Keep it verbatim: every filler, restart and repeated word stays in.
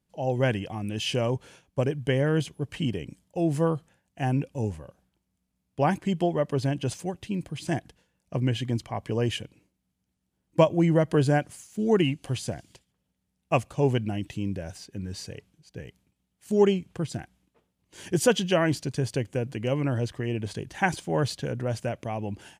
already on this show, but it bears repeating over and over. Black people represent just fourteen percent of Michigan's population, but we represent forty percent of COVID nineteen deaths in this state. forty percent. It's such a jarring statistic that the governor has created a state task force to address that problem,